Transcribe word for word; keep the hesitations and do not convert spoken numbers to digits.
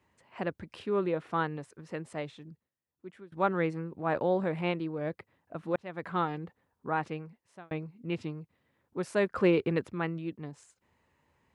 had a peculiar fineness of sensation, which was one reason why all her handiwork, of whatever kind, writing, sewing, knitting, was so clear in its minuteness.